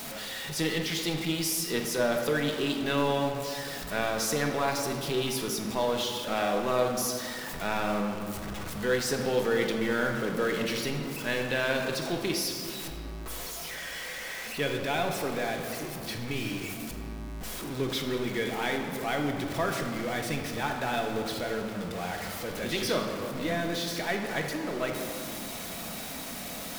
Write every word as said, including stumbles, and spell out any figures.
It's an interesting piece. It's a thirty-eight mil uh, sandblasted case with some polished uh, lugs. Um, very simple, very demure, but very interesting, and uh, it's a cool piece. Yeah, the dial for that, to me, looks really good. I I would depart from you. I think that dial looks better than the black. But that's I think just, so. Yeah, that's just I I tend to like